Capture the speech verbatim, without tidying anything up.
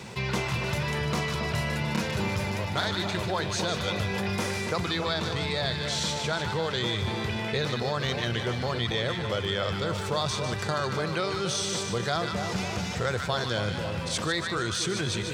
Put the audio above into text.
ninety-two point seven W M D X, Johnny Gordy in the morning, and a good morning to everybody out there. Frosting the car windows. Look out. Try to find the scraper as soon as you can.